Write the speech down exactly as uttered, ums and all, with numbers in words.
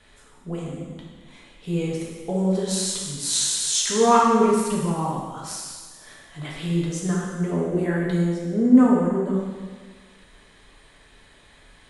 Wind, he is the oldest and strongest of all of us, and if he does not know where it is, no one will.